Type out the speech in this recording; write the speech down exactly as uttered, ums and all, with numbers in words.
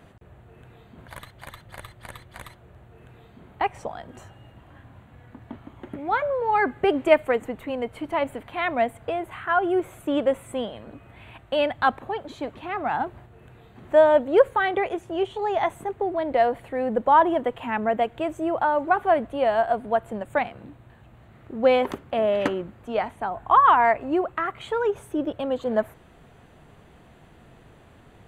Excellent. One more big difference between the two types of cameras is how you see the scene. In a point-and-shoot camera, the viewfinder is usually a simple window through the body of the camera that gives you a rough idea of what's in the frame. With a D S L R, you actually see the image in the